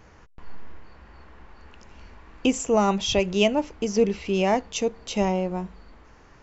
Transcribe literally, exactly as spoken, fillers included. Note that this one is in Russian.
ислам шогенов и зульфия чотчаева